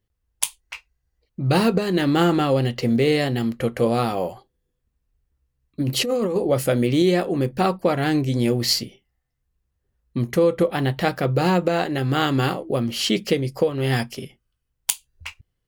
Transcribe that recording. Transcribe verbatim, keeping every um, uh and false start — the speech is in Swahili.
Baba na mama wanatembea na mtoto wao. Mchoro wa familia umepakwa rangi nyeusi. Mtoto anataka baba na mama wamshike mikono yake.